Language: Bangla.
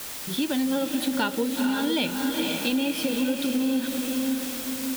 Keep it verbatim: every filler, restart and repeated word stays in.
কি মানে ধরো কিছু কাপড় কিনে আনলে, এনে সেগুলো তুমি